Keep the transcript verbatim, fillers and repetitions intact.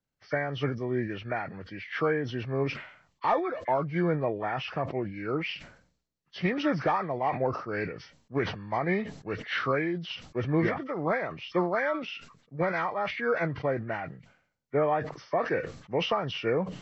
fans look at the league as Madden with these trades, these moves. I would argue in the last couple of years, teams have gotten a lot more creative with money, with trades, with moves. Yeah. Look at the Rams. The Rams went out last year and played Madden. They're like, fuck it. We'll sign Sue.